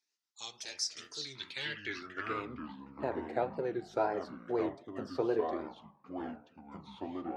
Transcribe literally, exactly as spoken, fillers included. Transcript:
Objects, including the characters in the game, have a calculated size, weight, and solidity.